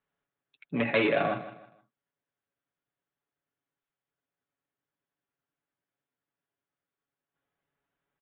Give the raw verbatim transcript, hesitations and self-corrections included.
دي حقيقة آه.